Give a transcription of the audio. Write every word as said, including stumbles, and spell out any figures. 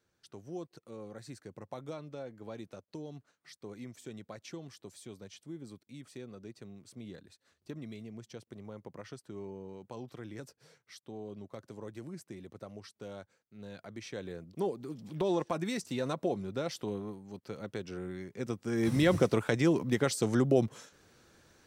что вот э, российская пропаганда говорит о том, что им все нипочем, что все, значит, вывезут, и все над этим смеялись. Тем не менее, мы сейчас понимаем по прошествию полутора лет, что, ну, как-то вроде выстояли, потому что э, обещали... Ну, доллар по двести, я напомню, да, что вот, опять же, этот э, мем, который ходил, мне кажется, в любом...